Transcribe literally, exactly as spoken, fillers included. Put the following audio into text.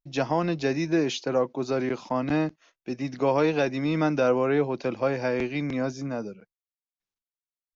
جهان جدید اشتراکگذاری خانه به دیدگاههای قدیمی من درباره هتل‌های حقیقی نیازی نداره.